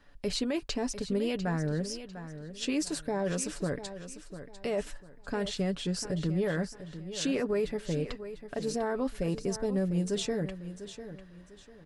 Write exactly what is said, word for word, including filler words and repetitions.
A she make jest of many admirers, she is described as a flirt. If, conscientious and demure, she await her fate, a desirable fate is by no means assured.